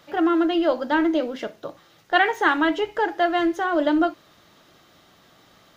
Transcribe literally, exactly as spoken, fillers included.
क्रमामध्ये योगदान देऊ शकतो, कारण सामाजिक कर्तव्यांचा अवलंब